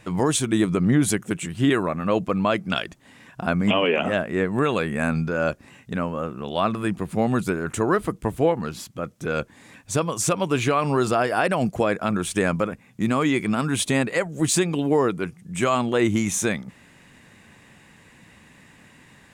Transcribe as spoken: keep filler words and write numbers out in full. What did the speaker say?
diversity of the music that you hear on an open mic night. I mean, oh, yeah. yeah, yeah, really. And, uh, you know, a, a lot of the performers, they're terrific performers, but uh, some, some of the genres I, I don't quite understand. But, you know, you can understand every single word that John Leahy sings.